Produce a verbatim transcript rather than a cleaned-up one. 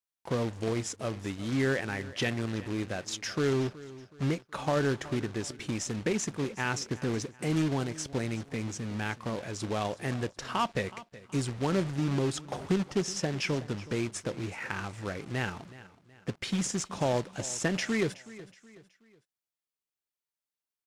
Voice of the Year, and I genuinely believe that's true. Nick Carter tweeted this piece and basically asked if there was anyone explaining things in macro as well, and the topic is one of the most quintessential debates that we have right now. The piece is called A Century of